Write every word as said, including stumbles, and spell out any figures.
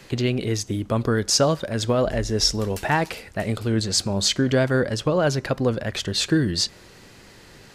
Packaging is the bumper itself, as well as this little pack that includes a small screwdriver as well as a couple of extra screws.